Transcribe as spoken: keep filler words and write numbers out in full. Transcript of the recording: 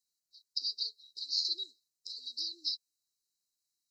ठीक है, और सुनो, एलईडी हम